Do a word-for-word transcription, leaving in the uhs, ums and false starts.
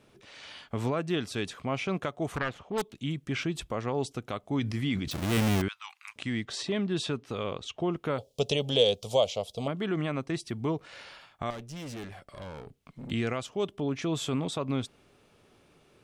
владельцы этих машин, каков расход, и пишите, пожалуйста, какой двигатель. Я имею в виду кью икс семьдесят, сколько потребляет ваш автомобиль. У меня на тесте был дизель, и расход получился, ну, с одной стороны,